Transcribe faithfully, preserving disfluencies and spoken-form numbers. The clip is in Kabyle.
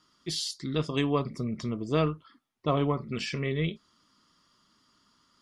Is tella tɣiwant n tnebdar, taɣiwant n ccmini.